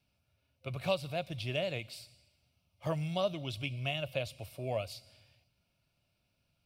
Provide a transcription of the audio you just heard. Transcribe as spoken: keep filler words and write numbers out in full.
But because of epigenetics, her mother was being manifest before us.